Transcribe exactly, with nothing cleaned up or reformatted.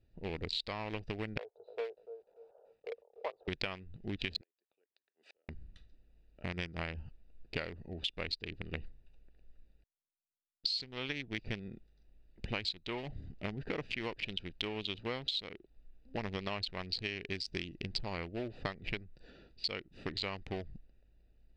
or the style of the window to fit. But once we're done, we just need to click to confirm, and then they go all spaced evenly. Similarly, we can place a door, and we've got a few options with doors as well. So one of the nice ones here is the entire wall function. So for example,